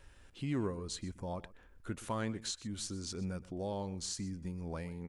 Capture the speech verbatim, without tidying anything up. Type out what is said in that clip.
Heroes, he thought, could find excuses in that long, seething lane.